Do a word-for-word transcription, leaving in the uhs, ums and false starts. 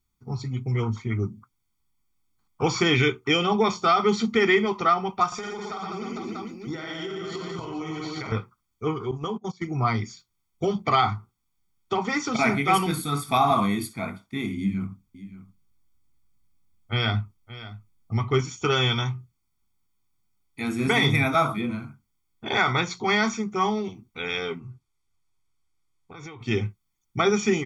Consegui comer o fígado. Ou seja, eu não gostava, eu superei meu trauma, passei a gostar muito, e aí a pessoa me falou isso, cara, eu, eu não consigo mais comprar. Talvez se eu Pra que que sentar as num. pessoas falam isso, cara? Que terrível, terrível. É, é, é uma coisa estranha, né? E às vezes nem tem Bem, nada a ver, né? é, mas com essa então, é, fazer o quê? Mas assim,